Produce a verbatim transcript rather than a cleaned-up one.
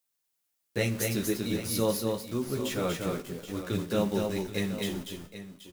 Thanks to the exhaust turbocharger, we could double the engine.